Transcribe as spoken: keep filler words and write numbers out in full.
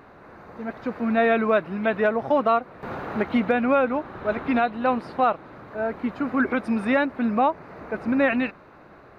كما كتشوفوا هنايا الواد الماء ديالو خضر ما كيبان والو، ولكن هذا اللون الصفار كيتشوفوا الحوت مزيان في الماء. كنتمنى يعني